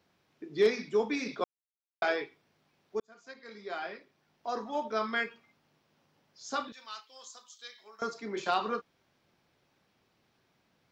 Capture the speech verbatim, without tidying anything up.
ये जो भी आए कुछ अरसे के लिए आए और वो गवर्नमेंट सब जमातों सब स्टेक होल्डर्स की मशावरत